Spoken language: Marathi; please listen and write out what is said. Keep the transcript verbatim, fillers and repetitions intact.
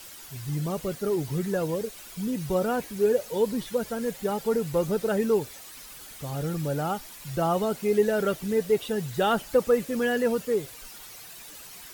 विमापत्र उघडल्यावर मी बराच वेळ अविश्वासाने त्याकडे बघत राहिलो, कारण मला दावा केलेल्या रकमेपेक्षा जास्त पैसे मिळाले होते.